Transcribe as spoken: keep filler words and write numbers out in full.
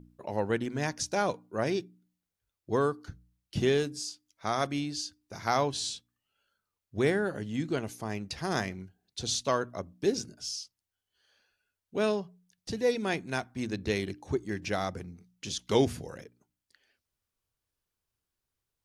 already maxed out, right? Work, kids, hobbies, the house. Where are you going to find time to start a business? Well, today might not be the day to quit your job and just go for it.